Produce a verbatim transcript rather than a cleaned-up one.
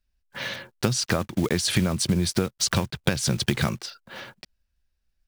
Das gab U S-Finanzminister Scott Bessent bekannt.